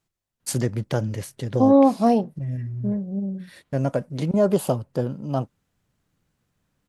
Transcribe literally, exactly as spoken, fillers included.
スで見たんですけど、ああ、はい。えーうんうん。でなんかギニアビサウってなん